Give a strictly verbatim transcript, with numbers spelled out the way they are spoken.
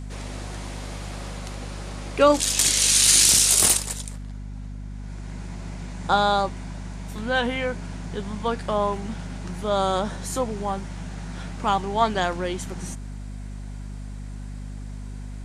Go! Uh, from that here, it was like, um, the silver one probably won that race, but the